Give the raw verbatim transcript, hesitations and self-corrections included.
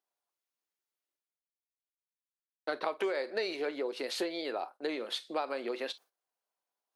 那他对那时候有些生意了，那有慢慢有些。